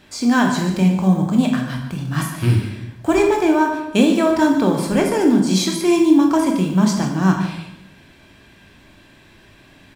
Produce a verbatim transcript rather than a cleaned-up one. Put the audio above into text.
しが重点項目に上がっています。うん、これまでは営業担当それぞれの自主性に任せていましたが、